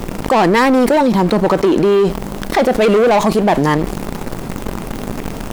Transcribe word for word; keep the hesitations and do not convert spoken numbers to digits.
ก่อนหน้านี้ก็ยังทำตัวปกติดีใครจะไปรู้แล้วเขาคิดแบบนั้น